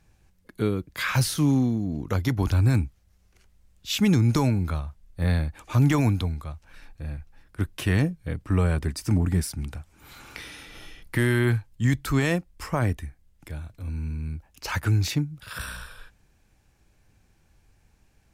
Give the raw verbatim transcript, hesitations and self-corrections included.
그 가수라기보다는 시민운동가, 예, 환경운동가, 예, 그렇게 예, 불러야 될지도 모르겠습니다. 그 유투의 프라이드, 그러니까 음, 자긍심. 하,